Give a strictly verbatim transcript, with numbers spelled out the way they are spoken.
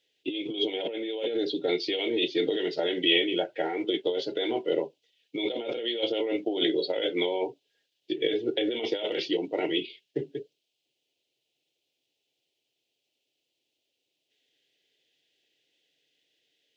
Incluso me he aprendido varias de sus canciones y siento que me salen bien y las canto y todo ese tema, pero nunca me he atrevido a hacerlo en público, ¿sabes? No, es, es demasiada presión para mí.